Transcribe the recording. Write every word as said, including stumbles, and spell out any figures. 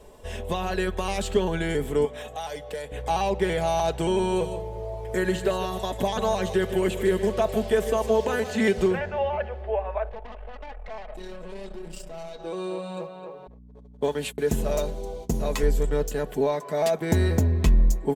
Vale mais que um livro, aí tem algo errado. Eles dão arma pra nós, depois pergunta por que somos bandido. Vem do ódio, porra, vai tomar na cara. Terror do estado. Vou me expressar, talvez o meu tempo acabe. O